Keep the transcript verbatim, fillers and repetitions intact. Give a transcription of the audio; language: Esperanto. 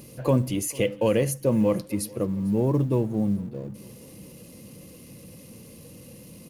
rakontis, ke Oresto mortis pro mordovundo.